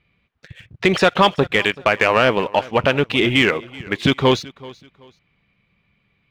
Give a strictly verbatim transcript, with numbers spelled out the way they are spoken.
Things are complicated by the arrival of Watanuki Eihiro, Mitsuko's